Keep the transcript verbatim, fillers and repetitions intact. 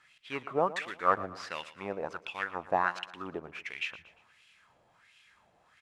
He had grown to regard himself merely as a part of a vast blue demonstration.